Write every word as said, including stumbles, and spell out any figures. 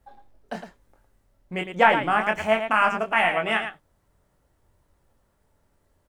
เม็ดใหญ่มากกระแทกตาฉันจะแตกแล้วเนี่ย